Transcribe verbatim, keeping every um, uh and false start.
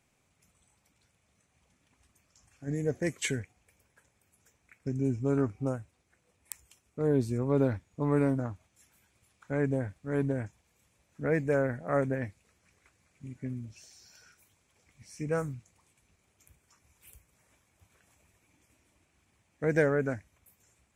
I need a picture with this butterfly. Where is he? Over there. Over there now. Right there. Right there. Right there are they. You can see them. Right there. Right there.